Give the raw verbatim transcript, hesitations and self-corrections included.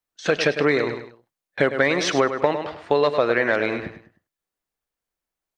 Such a thrill. Her veins were pumped full of adrenaline.